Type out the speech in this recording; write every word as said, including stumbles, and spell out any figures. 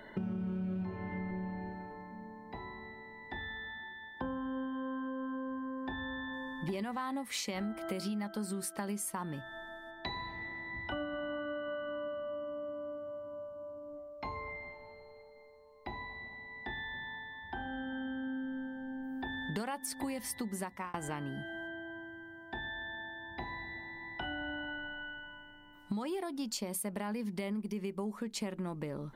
Věnováno všem, kteří na to zůstali sami. Do Racku je vstup zakázaný. Moji rodiče se brali v den, kdy vybouchl Černobyl.